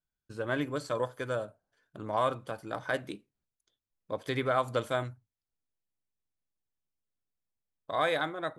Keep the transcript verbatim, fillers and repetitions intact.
الزمالك، بس هروح كده المعارض بتاعت اللوحات دي وابتدي بقى افضل فاهم. اه يا عم انا